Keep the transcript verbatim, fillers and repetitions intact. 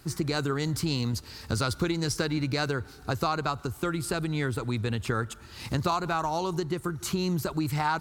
together in teams. As I was putting this study together, I thought about the thirty-seven years that we've been a church and thought about all of the different teams that we've had